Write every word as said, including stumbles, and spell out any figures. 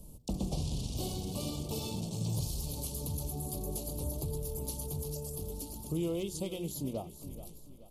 브이오에이 세계뉴스입니다.